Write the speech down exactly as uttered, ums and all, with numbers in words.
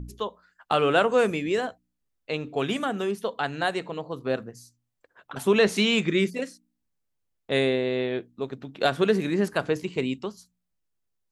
visto a lo largo de mi vida, en Colima no he visto a nadie con ojos verdes. Azules sí, grises, eh, lo que tú, azules y grises, cafés ligeritos.